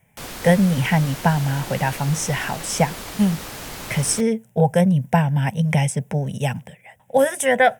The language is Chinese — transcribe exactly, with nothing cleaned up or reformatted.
跟你和你爸妈回答方式好像，嗯，可是我跟你爸妈应该是不一样的人。我是觉得